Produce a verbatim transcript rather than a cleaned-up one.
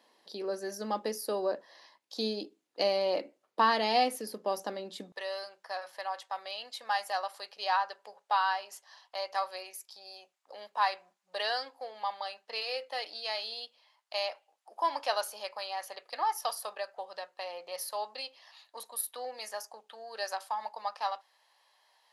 aquilo. Às vezes uma pessoa que é, parece supostamente branca fenotipamente, mas ela foi criada por pais, é, talvez que um pai branco, uma mãe preta, e aí é, como que ela se reconhece ali? Porque não é só sobre a cor da pele, é sobre os costumes, as culturas, a forma como aquela